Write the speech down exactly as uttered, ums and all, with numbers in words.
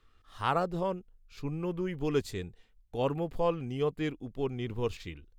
হারাধন শূন্য দুই বলেছেন, কর্মফল নিয়তের উপর নির্ভরশীল